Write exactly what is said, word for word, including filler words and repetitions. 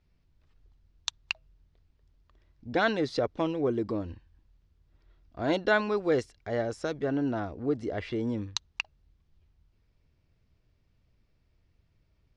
Ghana suapɔn wɔ Legon. Ɔyɛdan West ayaresabea no na wodzi ahwɛyim.